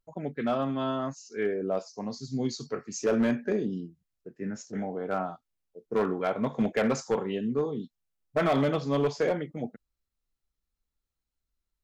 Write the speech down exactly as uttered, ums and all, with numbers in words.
como que nada más eh, las conoces muy superficialmente y te tienes que mover a otro lugar, ¿no? Como que andas corriendo y, bueno, al menos no lo sé, a mí como que